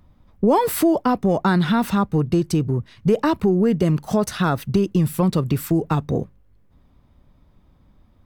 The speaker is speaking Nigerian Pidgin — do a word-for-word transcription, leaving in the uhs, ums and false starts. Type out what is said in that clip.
One full apple and half apple dey table. The apple wey dem cut half dey in front of the full apple.